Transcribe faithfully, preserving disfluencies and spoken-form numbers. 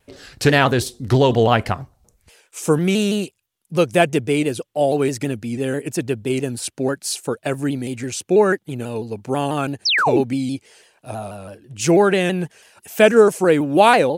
to now this global icon? For me, look, that debate is always going to be there. It's a debate in sports for every major sport. You know, LeBron, Kobe, uh, Jordan, Federer for a while